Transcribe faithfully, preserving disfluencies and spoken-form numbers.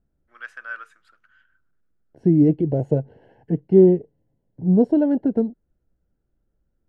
una escena de Los Simpsons. Sí, es que pasa. Es que no solamente tan-